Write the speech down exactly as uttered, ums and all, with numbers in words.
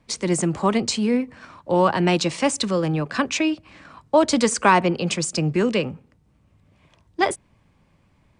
that is important to you, or a major festival in your country, or to describe an interesting building. Let's